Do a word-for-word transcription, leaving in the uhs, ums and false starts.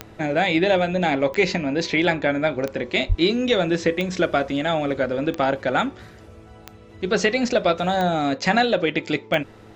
தான் இதில் வந்து நான் லொக்கேஷன் வந்து ஸ்ரீலங்கான்னு தான் கொடுத்துருக்கேன். இங்கே வந்து செட்டிங்ஸில் பார்த்தீங்கன்னா உங்களுக்கு அதை வந்து பார்க்கலாம். இப்போ செட்டிங்ஸில் பார்த்தோன்னா சேனலில் போய்ட்டு கிளிக் பண்ணி